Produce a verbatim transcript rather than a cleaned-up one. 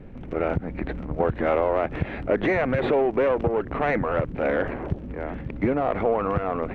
but I think it's going to work out all right. Uh, Jim, this old bellboard Kramer up there, yeah. You're not hoeing around with